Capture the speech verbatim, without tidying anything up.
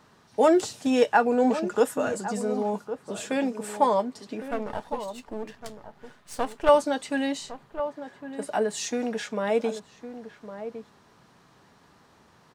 Und die ergonomischen Griffe, also die sind so, so schön geformt, die gefallen mir auch richtig gut. Softclose natürlich, das ist alles schön geschmeidig.